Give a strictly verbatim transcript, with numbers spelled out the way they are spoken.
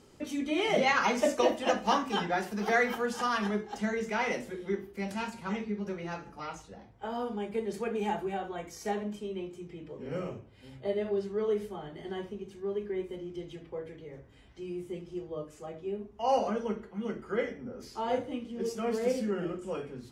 But you did. Yeah, I sculpted a pumpkin, you guys, for the very first time with Terry's guidance. We're fantastic. How many people do we have in the class today? Oh my goodness, what do we have? We have like seventeen, eighteen people today. Yeah. And it was really fun. And I think it's really great that he did your portrait here. Do you think he looks like you? Oh, I look, I look great in this. I think you it's look nice great. It's nice to see what he looks like as